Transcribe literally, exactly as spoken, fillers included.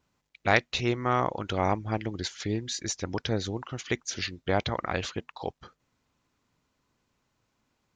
Leitthema und Rahmenhandlung des Films ist der Mutter-Sohn-Konflikt zwischen Bertha und Alfred Krupp.